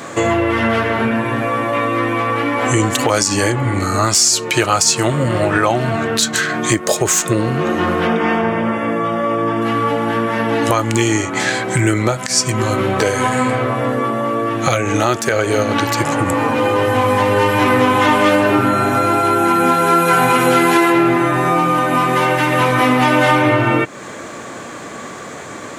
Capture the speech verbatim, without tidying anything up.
Une troisième inspiration lente et profonde pour amener le maximum d'air à l'intérieur de tes poumons.